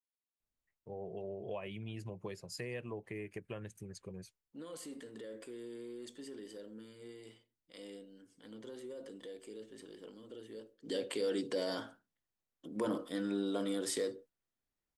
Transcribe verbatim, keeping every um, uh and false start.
o, o- o ahí mismo puedes hacerlo? ¿Qué, qué planes tienes con eso? No, sí, tendría que especializarme en, en otra ciudad, tendría que ir a especializarme en otra ciudad, ya que ahorita, bueno, en la universidad.